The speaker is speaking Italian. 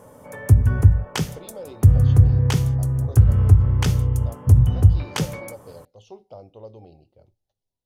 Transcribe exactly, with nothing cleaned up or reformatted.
Prima dei rifacimenti a cura della Confraternita, la chiesa veniva aperta soltanto la domenica.